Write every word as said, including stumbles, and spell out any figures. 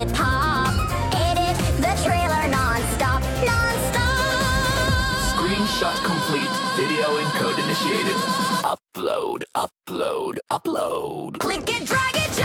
Pop, hit it, the trailer non-stop, non-stop. Screenshot complete, video encode initiated. Upload, upload, upload. Click it, drag it.